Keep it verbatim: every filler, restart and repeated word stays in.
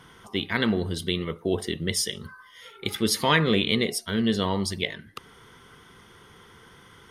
The animal has been reported missing. It was finally in its owner's arms again.